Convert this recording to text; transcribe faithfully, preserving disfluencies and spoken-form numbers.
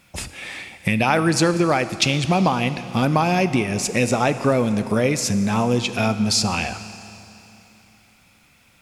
And I reserve the right to change my mind on my ideas as I grow in the grace and knowledge of Messiah.